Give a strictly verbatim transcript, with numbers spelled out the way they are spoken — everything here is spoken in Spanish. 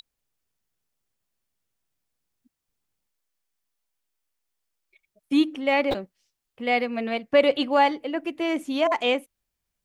Sí, claro, claro, Manuel. Pero igual lo que te decía es